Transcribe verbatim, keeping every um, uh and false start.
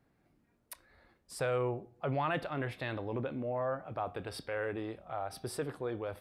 So I wanted to understand a little bit more about the disparity, uh, specifically with